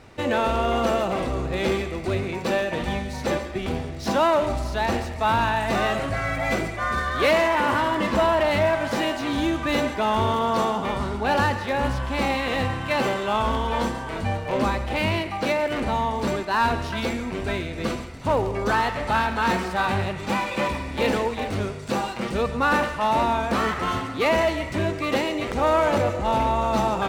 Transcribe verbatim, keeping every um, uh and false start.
Oh, hey, the way that I used to be so satisfied. Yeah, honey, but ever since you've been gone, well, I just can't get along. Oh, I can't get along without you, baby. Hold right by my side. You know you took, took my heart. Yeah, you took it and you tore it apart.